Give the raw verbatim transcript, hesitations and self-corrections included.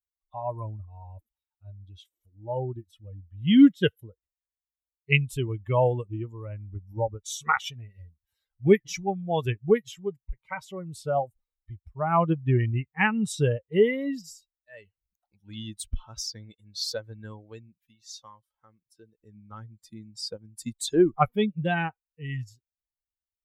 our own half and just flowed its way beautifully into a goal at the other end with Robert smashing it in. Which one was it? Which would Picasso himself be proud of doing? The answer is... A. Leeds passing in seven nil win v Southampton in nineteen seventy-two. I think that is